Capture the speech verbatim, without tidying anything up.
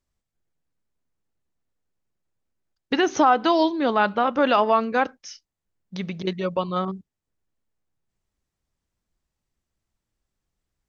Bir de sade olmuyorlar. Daha böyle avantgard gibi geliyor bana.